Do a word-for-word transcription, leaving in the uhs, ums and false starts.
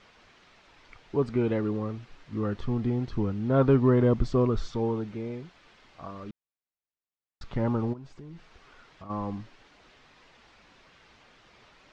What's good, everyone? You are tuned in to another great episode of Soul of the Game. Uh, Cameron Winston. Um,